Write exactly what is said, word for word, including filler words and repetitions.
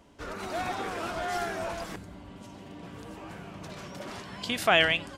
Keep firing.